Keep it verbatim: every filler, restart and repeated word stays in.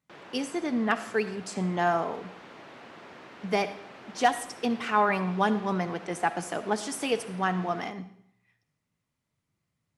Is it enough for you to know that just empowering one woman with this episode, let's just say it's one woman,